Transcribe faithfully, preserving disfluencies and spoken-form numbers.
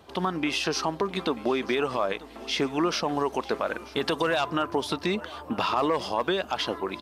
বর্তমান বিশ্ব সম্পর্কিত বই বের হয় সেগুলো সংগ্রহ করতে পারেন। এতে করে আপনার প্রস্তুতি ভালো হবে আশা করি।